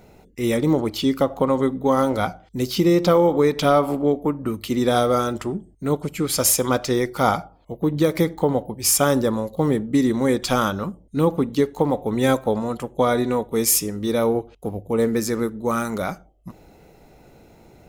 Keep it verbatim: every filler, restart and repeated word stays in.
eyali mu bukiikakkono bw'eggwanga ne kireetawo obwetaavu bw'okudduukirira abantu n'okukyusa ssemateeka okuggyako ekkomo ku bisanja mu nkumi bbiri mu etaano n'okugya ekkomo ku myaka omuntu kw'alina okwesimbirawo ku bukulembeze bw'eggwanga